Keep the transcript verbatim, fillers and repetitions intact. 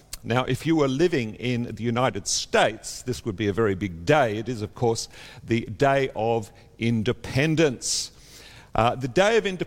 Now, if you were living in the United States, this would be a very big day. It is, of course, the Day of Independence. Uh, the Day of Independence